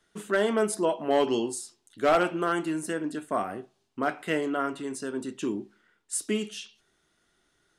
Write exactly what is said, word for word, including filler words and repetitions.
Frame and slot models, Garrett nineteen seventy-five, McCain nineteen seventy-two, speech